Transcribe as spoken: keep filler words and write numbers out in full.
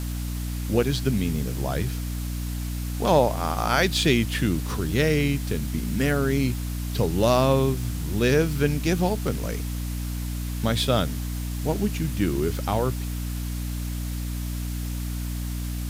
What is the meaning of life? Well, I'd say to create and be merry, to love, live, and give openly. My son, what would you do if our